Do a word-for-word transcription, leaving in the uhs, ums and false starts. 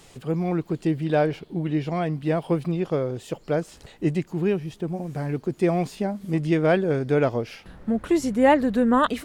Vraiment le côté village où les gens aiment bien revenir euh, sur place et découvrir justement ben, le côté ancien, médiéval euh, de La Roche. Mon cluse idéal de demain, il